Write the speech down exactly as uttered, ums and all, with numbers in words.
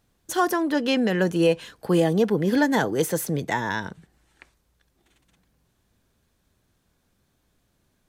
서정적인 멜로디에 고향의 봄이 흘러나오고 있었습니다.